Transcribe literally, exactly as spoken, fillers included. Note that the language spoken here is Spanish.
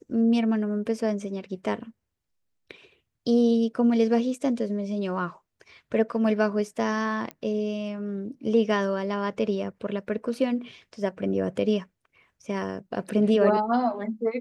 mi hermano me empezó a enseñar guitarra. Y como él es bajista, entonces me enseñó bajo. Pero como el bajo está em, ligado a la batería por la percusión, entonces aprendí batería. O sea, aprendí varios. Wow,